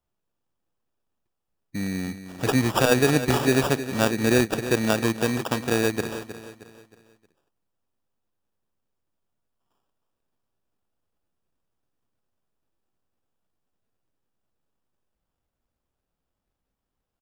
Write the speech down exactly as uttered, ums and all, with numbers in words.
Hmm. Hadi detayları bizlere tek nerede nereye gittiklerini neredeyiklerini kontrol ederiz.